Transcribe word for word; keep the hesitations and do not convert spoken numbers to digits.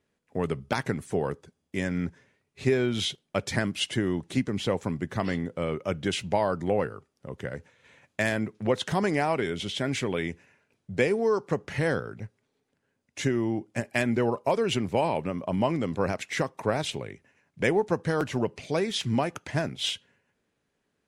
or the back and forth in his attempts to keep himself from becoming a, a disbarred lawyer, okay? And what's coming out is essentially they were prepared to, and there were others involved, among them perhaps Chuck Grassley, they were prepared to replace Mike Pence